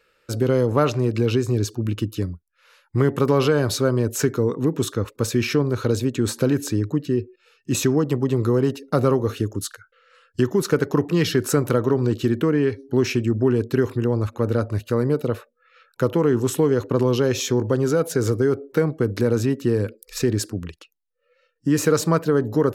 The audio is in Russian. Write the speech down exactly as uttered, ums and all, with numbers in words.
разбираю важные для жизни республики темы. Мы продолжаем с вами цикл выпусков, посвященных развитию столицы Якутии, и сегодня будем говорить о дорогах Якутска. Якутск – это крупнейший центр огромной территории площадью более трех миллионов квадратных километров, который в условиях продолжающейся урбанизации задает темпы для развития всей республики. Если рассматривать город